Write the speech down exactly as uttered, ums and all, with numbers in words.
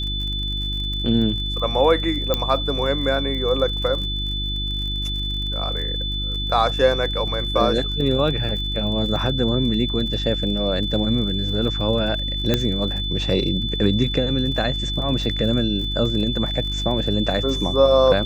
امم لما هو يجي لما حد مهم يعني يقول لك فاهم يعني ده عشانك او ما ينفعش. لازم يواجهك، هو ده حد مهم ليك وانت شايف ان هو انت مهم بالنسبه له، فهو لازم يواجهك، مش هيبقى بيديك الكلام اللي انت عايز تسمعه، مش الكلام ال- قصدي اللي انت محتاج تسمعه، مش اللي انت عايز تسمعه، بالظبط فاهم؟